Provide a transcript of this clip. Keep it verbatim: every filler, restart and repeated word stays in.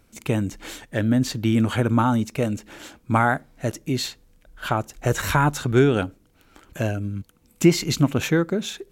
kent en mensen die je nog helemaal niet kent. Maar het, is, gaat, het gaat gebeuren. Um, This is not a circus